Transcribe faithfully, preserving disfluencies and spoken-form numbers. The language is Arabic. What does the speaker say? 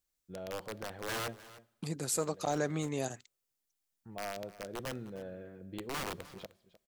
لا واخدها هواية. ايه ده؟ صدق على مين يعني؟ ما تقريبا آه، بيقولوا بس مش عارف.